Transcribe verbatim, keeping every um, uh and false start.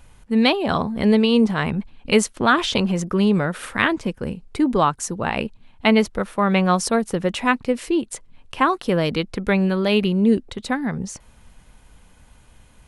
The male, in the meantime, is flashing his gleamer frantically two blocks away and is performing all sorts of attractive feats calculated to bring the lady newt to terms.